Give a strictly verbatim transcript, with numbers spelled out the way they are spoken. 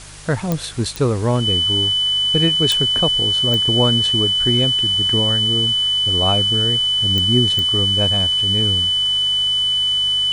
Her house was still a rendezvous, but it was for couples like the ones who had preempted the drawing room, the library, and the music room that afternoon.